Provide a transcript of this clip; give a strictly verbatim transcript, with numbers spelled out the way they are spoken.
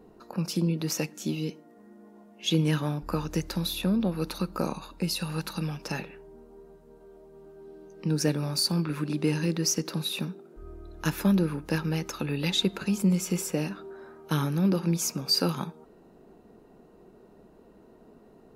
continue de s'activer, générant encore des tensions dans votre corps et sur votre mental. Nous allons ensemble vous libérer de ces tensions afin de vous permettre le lâcher-prise nécessaire à un endormissement serein.